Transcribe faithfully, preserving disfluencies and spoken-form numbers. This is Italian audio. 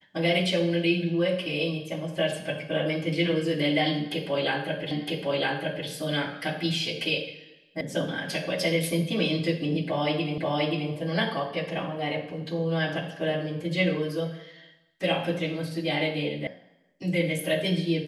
Magari c'è uno dei due che inizia a mostrarsi particolarmente geloso ed è da lì che poi l'altra, per- che poi l'altra persona capisce che eh, insomma c'è, qua- c'è del sentimento e quindi poi, diven- poi diventano una coppia, però magari appunto uno è particolarmente geloso, però potremmo studiare del- delle strategie